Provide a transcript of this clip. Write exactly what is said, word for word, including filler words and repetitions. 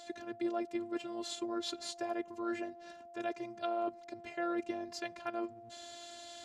to kind of be like the original source static version that I can uh, compare against and kind of